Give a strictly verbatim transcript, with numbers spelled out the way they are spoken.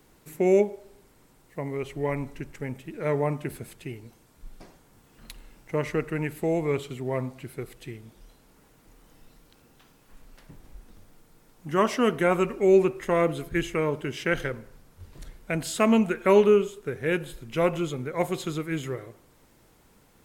four, from verse one to twenty, uh, one to fifteen. Joshua twenty-four, verses one to fifteen. Joshua gathered all the tribes of Israel to Shechem, and summoned the elders, the heads, the judges, and the officers of Israel.